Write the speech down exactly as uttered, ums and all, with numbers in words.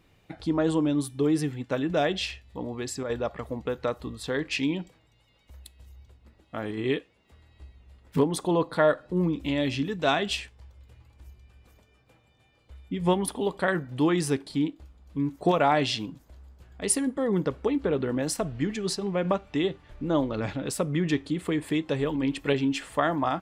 Aqui mais ou menos dois em vitalidade. Vamos ver se vai dar para completar tudo certinho. Aí. Vamos colocar um em agilidade. E vamos colocar dois aqui em coragem. Aí você me pergunta, pô, Imperador, mas essa build você não vai bater. Não, galera, essa build aqui foi feita realmente pra gente farmar